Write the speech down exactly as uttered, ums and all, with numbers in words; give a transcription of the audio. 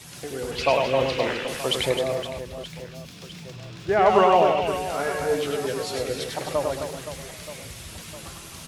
I think we only saw it once when it first came out. Yeah, overall, I, I enjoyed the episode. It kind of felt like